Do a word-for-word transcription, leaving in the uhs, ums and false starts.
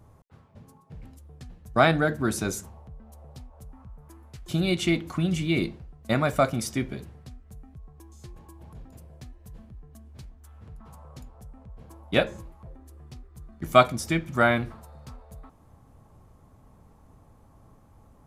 Ryan Regber says, King H eight, Queen G eight. Am I fucking stupid? Yep. You're fucking stupid, Ryan.